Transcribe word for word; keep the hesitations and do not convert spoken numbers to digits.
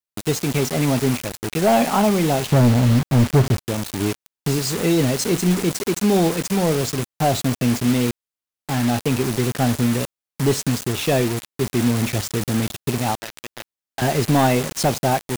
just in case anyone's interested, because I, I don't really like sharing it on, on Twitter, to be honest with you, because it's, you know, it's, it's, it's, it's more, it's more of a sort of personal thing to me, and I think it would be the kind of thing that listeners to the show would, would be more interested in me just putting out. Uh, is my Substack, which